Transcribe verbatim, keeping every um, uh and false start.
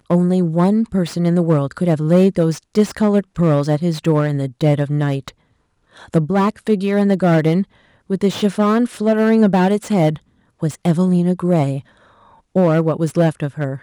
Only one person in the world could have laid those discolored pearls at his door in the dead of night. The black figure in the garden, with the chiffon fluttering about its head, was Evelina Gray, or what was left of her.